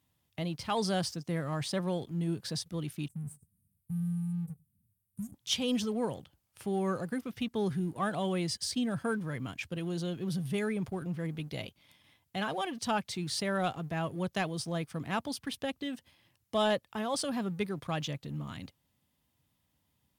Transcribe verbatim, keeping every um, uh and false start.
And he tells us that there are several new accessibility features. Change the world for a group of people who aren't always seen or heard very much, but it was a it was a very important, very big day. And I wanted to talk to Sarah about what that was like from Apple's perspective, but I also have a bigger project in mind.